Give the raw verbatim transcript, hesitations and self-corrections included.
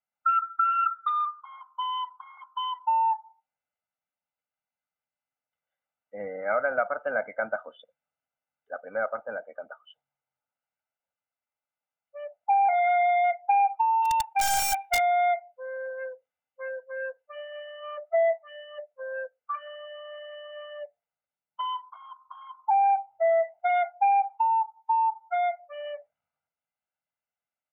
Eh, ahora en la parte en la que canta José. La primera parte en la que canta José.